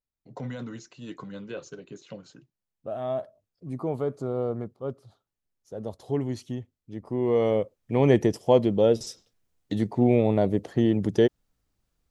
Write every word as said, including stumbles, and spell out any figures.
Combien de whisky et combien de bières, c'est la question aussi. Bah, du coup, en fait, euh, mes potes, ça adore trop le whisky. Du coup, euh, nous, on était trois de base. Et du coup, on avait pris une bouteille.